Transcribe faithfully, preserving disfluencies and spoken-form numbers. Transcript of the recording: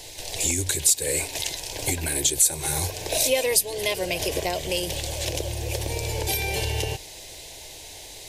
You could stay. You'd manage it somehow. The others will never make it without me.